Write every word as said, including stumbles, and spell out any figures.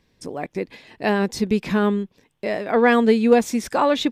elected uh, to become uh, around the U S C Scholarship